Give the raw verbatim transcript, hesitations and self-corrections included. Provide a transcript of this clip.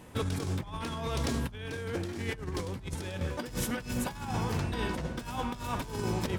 Look upon all the Confederate heroes. He said Richmond town is now my home. He